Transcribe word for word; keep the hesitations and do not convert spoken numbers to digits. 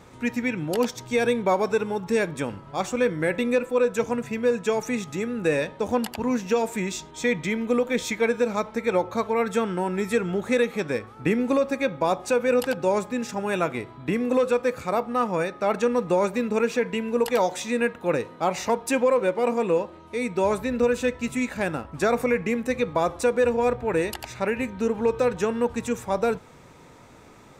পৃথিবীর most caring বাবাদের মধ্যে একজন। আসলে ম্যাটিং এর পরে যখন ফিমেল জফিশ ডিম দেয় তখন পুরুষ জফিশ সেই ডিমগুলোকে শিকারীদের হাত থেকে রক্ষা করার জন্য নিজের মুখে রেখে দেয়। ডিমগুলো থেকে বাচ্চা বের হতে দশ দিন সময় লাগে। ডিমগুলো যাতে খারাপ না হয় তার জন্য দশ দিন ধরে সে ডিমগুলোকে অক্সিজেনেট করে। আর সবচেয়ে বড় ব্যাপার হলো এই দশ দিন ধরে সে কিছুই খায় না, যার ফলে ডিম থেকে বাচ্চা বের হওয়ার পরে শারীরিক দুর্বলতার জন্য কিছু ফাদার